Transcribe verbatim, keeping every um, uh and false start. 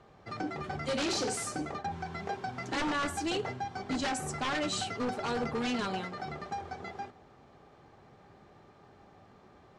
Delicious. And lastly, you just garnish with all the green onion.